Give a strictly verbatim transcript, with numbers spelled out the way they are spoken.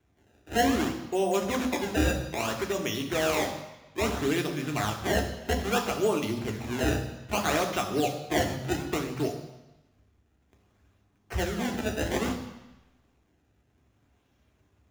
所以我我用这个把这个每一个要学的东西是嘛，不只要掌握流程之外，他还要掌握动作。重复这个